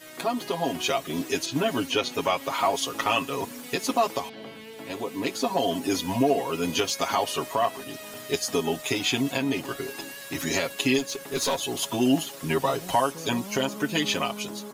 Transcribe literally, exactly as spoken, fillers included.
Comes to home shopping, it's never just about the house or condo. It's about the home. And what makes a home is more than just the house or property. It's the location and neighborhood. If you have kids, it's also schools, nearby parks, and transportation options.